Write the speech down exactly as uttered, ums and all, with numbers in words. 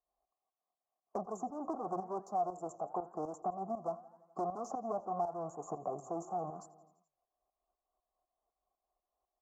El presidente Rodrigo Chávez destacó que esta medida, que no se había tomado en sesenta y seis años,